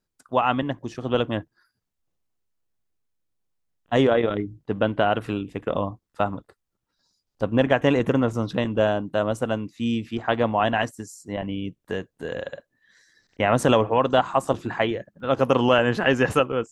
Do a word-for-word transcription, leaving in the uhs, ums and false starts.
وقع منك مش واخد بالك منها. ايوه ايوه ايوه، تبقى انت عارف الفكره، اه فاهمك. طب نرجع تاني لإترنال سانشاين ده، انت مثلا في في حاجه معينه عايز تس يعني ت... ت... يعني مثلا لو الحوار ده حصل في الحقيقه لا قدر الله، يعني مش عايز يحصل، بس